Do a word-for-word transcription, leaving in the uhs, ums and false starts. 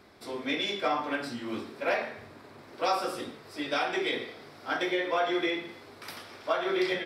So many components used, correct? Processing. See the AND gate. AND gate, what you did? What you did in